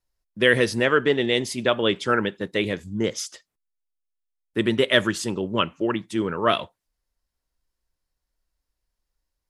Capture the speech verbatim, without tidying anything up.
there has never been an N C double A tournament that they have missed. They've been to every single one, forty-two in a row.